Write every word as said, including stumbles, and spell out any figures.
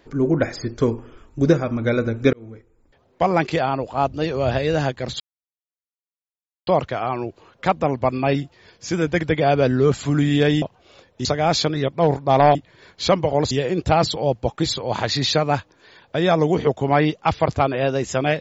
lagu dhaxsito gudaha magaalada Garowe. ballankii aanu qaadnay oo hay'adaha garsoorka aanu ka dalbanay sida degdeg ah baa loo fuliyay sagaashan iyo dhowr dhalo shan boqol iyo intaas oo bokis oo xashiishada ayaa lagu xukumay afartan eedaysane